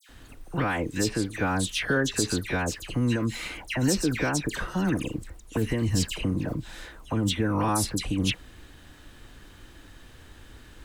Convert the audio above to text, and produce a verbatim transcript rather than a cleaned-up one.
Right. This is God's church. This is God's kingdom. And this is God's economy within his kingdom. One of generosity and